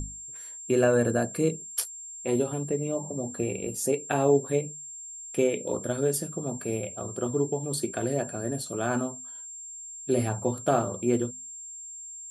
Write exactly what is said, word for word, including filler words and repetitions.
Y la verdad que ellos han tenido como que ese auge que otras veces como que a otros grupos musicales de acá venezolanos les ha costado y ellos